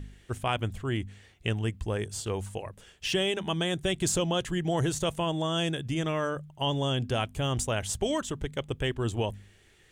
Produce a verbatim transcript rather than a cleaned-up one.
They're five and three in league play so far. Shane, my man, thank you so much. Read more of his stuff online at d n r online dot com slash sports or pick up the paper as well.